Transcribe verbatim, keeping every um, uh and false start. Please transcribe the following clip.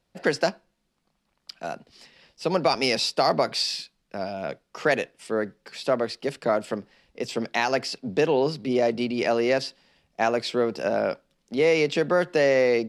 Krista. Uh, someone bought me a Starbucks uh, credit for a Starbucks gift card from, it's from Alex Biddles, B I D D L E S. Alex wrote, uh, yay, it's your birthday.